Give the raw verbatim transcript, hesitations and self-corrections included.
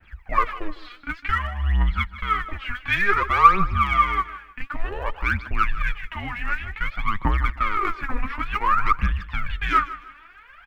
pour la France. Est-ce que vous êtes consulté à la base euh, et comment après ils ont réalisé les tutos? J'imagine que ça doit quand même être assez long de choisir la playlist idéale.